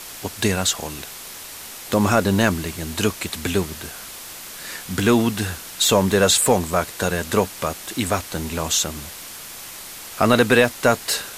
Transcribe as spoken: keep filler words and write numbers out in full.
åt deras håll. De hade nämligen druckit blod. Blod som deras fångvaktare droppat i vattenglasen. Han hade berättat